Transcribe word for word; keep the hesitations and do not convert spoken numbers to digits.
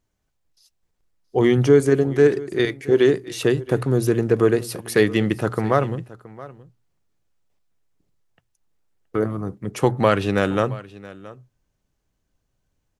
Oyuncu özelinde e, Curry şey takım özelinde böyle çok sevdiğim bir takım var mı? Cleveland mı? Çok marjinal lan.